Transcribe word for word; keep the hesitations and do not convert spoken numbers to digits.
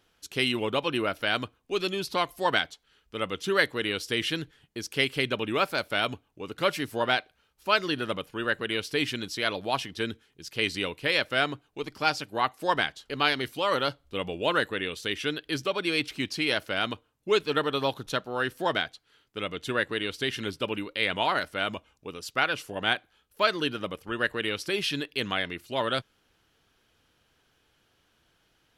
It's K U O W F M with a news talk format. The number two ranked radio station is K K W F F M with a country format. Finally, the number three ranked radio station in Seattle, Washington is K Z O K F M with a classic rock format. In Miami, Florida, the number one ranked radio station is W H Q T F M with an urban adult contemporary format. The number two ranked radio station is W A M R F M with a Spanish format. Finally, the number three ranked radio station in Miami, Florida